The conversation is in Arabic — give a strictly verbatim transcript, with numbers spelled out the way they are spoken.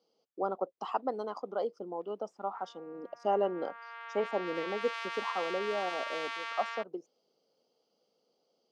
وأنا كنت حابة إن أنا آخُد رأيِك في الموضوع ده الصراحة، عشان فعلًا شايفة إن نماذج كتير حواليّا آآ بتتأثّر بال